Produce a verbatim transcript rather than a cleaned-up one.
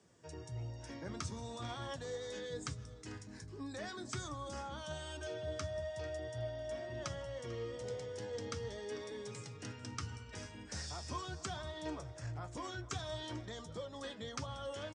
Them two hardest. Them two hardest. A full time, a full time. Them done with the war.